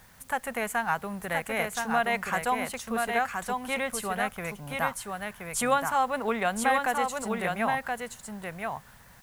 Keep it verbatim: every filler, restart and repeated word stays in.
스타트 대상 아동들에게 스타트 대상 주말에 아동들에게 가정식 도시락 두 끼를 지원할 계획입니다. 지원 사업은 올 연말까지 추진되며, 추진되며